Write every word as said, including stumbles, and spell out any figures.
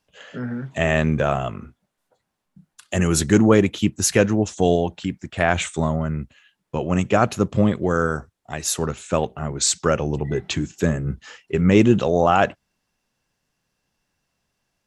Mm-hmm. And, um, and it was a good way to keep the schedule full, keep the cash flowing. But when it got to the point where I sort of felt I was spread a little bit too thin, it made it a lot